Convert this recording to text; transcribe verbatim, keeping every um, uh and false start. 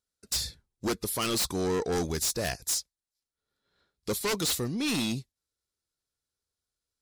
with the final score or with stats. The focus for me